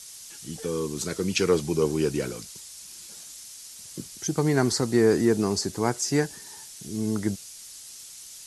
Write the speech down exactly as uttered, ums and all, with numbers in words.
I to znakomicie rozbudowuje dialogi. Przypominam sobie jedną sytuację, gdy